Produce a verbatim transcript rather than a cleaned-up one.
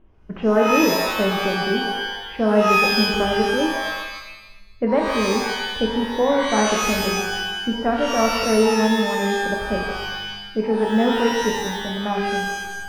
What shall I do? said Genji. Shall I visit him privately? Eventually, taking four or five attendants, he started off early one morning for the place, which was at no great distance in the mountains.